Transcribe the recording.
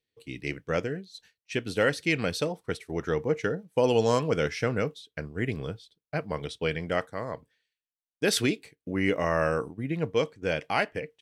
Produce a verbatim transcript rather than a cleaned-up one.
David Brothers, Chip Zdarsky, and myself, Christopher Woodrow Butcher, follow along with our show notes and reading list at mangasplaining dot com. This week, we are reading a book that I picked